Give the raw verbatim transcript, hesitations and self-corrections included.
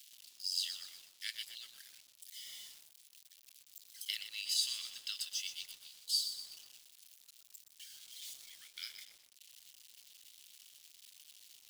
zero at equilibrium. And we saw the delta G equals. Let me run back.